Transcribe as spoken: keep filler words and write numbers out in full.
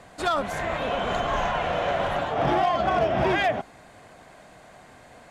Jumps.